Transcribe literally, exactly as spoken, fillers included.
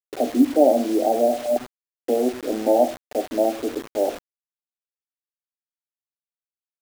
Tabitha, on the other hand, shows a more pragmatic approach.